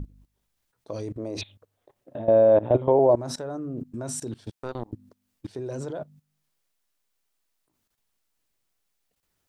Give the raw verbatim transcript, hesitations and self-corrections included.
طيب ماشي. آه هل هو مثلا مثل في فيلم الفيل الأزرق؟